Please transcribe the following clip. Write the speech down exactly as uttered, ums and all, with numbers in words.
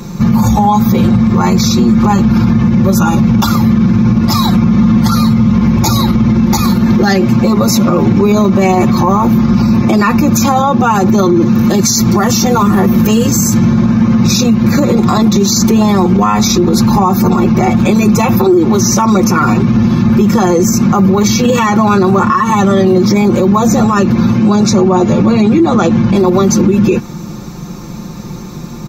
coughing, like she like was like like it was a real bad cough, and I could tell by the expression on her face she couldn't understand why she was coughing like that. And it definitely was summertime because of what she had on and what I had on in the gym. It wasn't like winter weather. When, you know, like in the winter we get